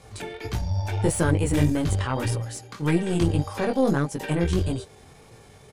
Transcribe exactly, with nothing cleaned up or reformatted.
The sun is an immense power source, radiating incredible amounts of energy and heat.